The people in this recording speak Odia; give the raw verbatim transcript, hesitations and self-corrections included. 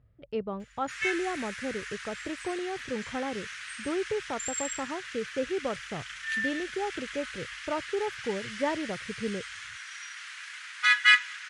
ଏବଂ ଅଷ୍ଟ୍ରେଲିଆ ମଧ୍ୟରେ ଏକ ତ୍ରିକୋଣୀୟ ଶୃଙ୍ଖଳାରେ ଦୁଇଟି ଶତକ ସହ ସେ ସେହି ବର୍ଷ ଦିନିକିଆ କ୍ରିକେଟରେ ପ୍ରଚୁର ସ୍କୋର ଜାରି ରଖିଥିଲେ ।